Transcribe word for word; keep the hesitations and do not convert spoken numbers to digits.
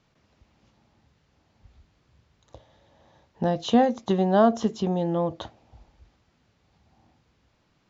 начать с двенадцати минут